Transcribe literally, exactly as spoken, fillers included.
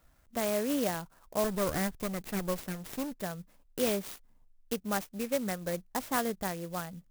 Diarrhea, although often a troublesome symptom, is, it must be remembered, a salutary one.